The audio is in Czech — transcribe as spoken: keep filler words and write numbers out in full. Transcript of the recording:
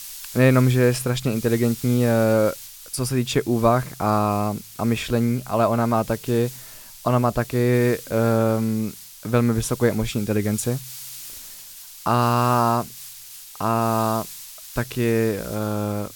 Nejenom, že je strašně inteligentní, co se týče úvah a, a myšlení, ale ona má taky, ona má taky um, velmi vysokou emoční inteligenci. A, a taky uh,